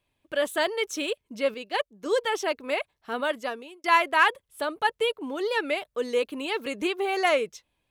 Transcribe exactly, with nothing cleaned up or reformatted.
प्रसन्न छी जे विगत दू दशकमे हमर जमीन जायदाद सम्पत्तिक मूल्यमे उल्लेखनीय वृद्धि भेल अछि।